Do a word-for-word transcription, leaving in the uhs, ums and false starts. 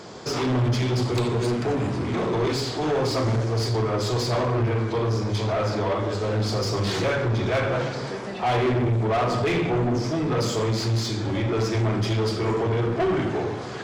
emitidos pelo poder público. E o orçamento da Seguridade Social, abrangendo todas as entidades e órgãos da administração direta e indireta a ele vinculados, bem como fundações instituídas e mantidas pelo poder público.